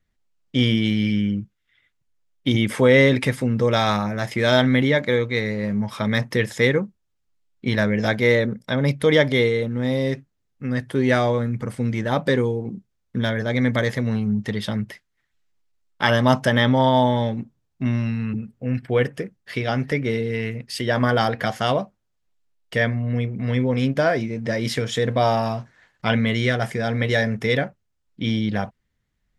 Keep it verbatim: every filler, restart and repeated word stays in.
y, y fue el que fundó la, la ciudad de Almería, creo que Mohamed tercero. Y la verdad que es una historia que no he, no he estudiado en profundidad, pero la verdad que me parece muy interesante. Además tenemos un, un fuerte gigante que se llama la Alcazaba, que es muy, muy bonita y desde ahí se observa Almería, la ciudad de Almería entera y la